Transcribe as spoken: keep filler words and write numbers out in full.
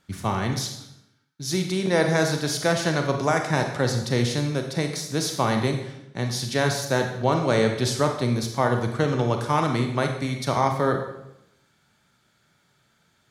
He finds Z D Net has a discussion of a Black Hat presentation that takes this finding and suggests that one way of disrupting this part of the criminal economy might be to offer